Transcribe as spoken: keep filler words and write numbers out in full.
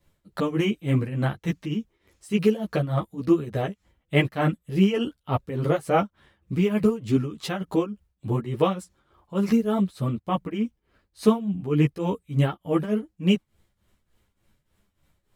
ᱠᱟᱹᱣᱰᱤ ᱮᱢ ᱨᱮᱱᱟᱜ ᱛᱷᱤᱛᱤ ᱥᱤᱜᱤᱞ ᱟᱠᱟᱱᱟ ᱩᱫᱩᱜ ᱮᱫᱟᱭ, ᱮᱱᱠᱷᱟᱱ ᱨᱤᱭᱮᱞ ᱟᱯᱮᱞ ᱨᱟᱥᱟ, ᱵᱤᱭᱟᱰᱳ ᱡᱩᱞᱩᱢ ᱪᱟᱨᱠᱳᱞ ᱵᱚᱰᱤ ᱣᱟᱥ, ᱦᱚᱞᱫᱤᱨᱟᱢ ᱥᱳᱱᱟ ᱯᱟᱯᱫᱤ ᱥᱚᱢᱵᱚᱞᱤᱛᱚ ᱤᱧᱟᱜ ᱚᱰᱟᱨ ᱱᱤᱛ